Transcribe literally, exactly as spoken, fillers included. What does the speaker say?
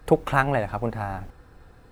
ทุกครั้งเลยเหรอครับคุณทา